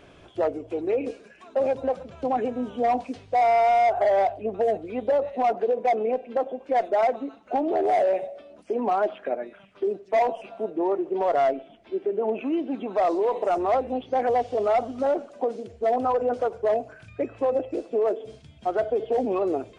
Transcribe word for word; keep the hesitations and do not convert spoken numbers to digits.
social de enfermeiro é o reflexo de uma religião que está é, envolvida com o agregamento da sociedade como ela é, sem máscaras, sem falsos pudores e morais. Entendeu? O juízo de valor, para nós, não está relacionado na condição, na orientação sexual das pessoas, mas a pessoa humana.